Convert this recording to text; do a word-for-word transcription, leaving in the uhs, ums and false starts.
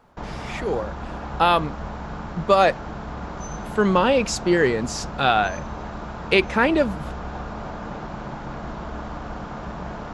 Sure. Um, but from my experience, uh, it kind of